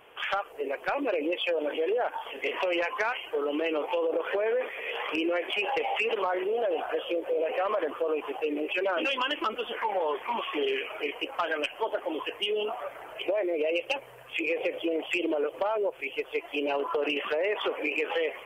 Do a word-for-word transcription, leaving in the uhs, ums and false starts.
de la Cámara, y eso es la realidad. Estoy acá por lo menos todos los jueves y no existe firma alguna del presidente de la Cámara en todo lo que estoy mencionando. No hay manejo, entonces cómo, cómo se, eh, se pagan las cosas, cómo se piden. Bueno, y ahí está. Fíjese quién firma los pagos, fíjese quién autoriza eso, fíjese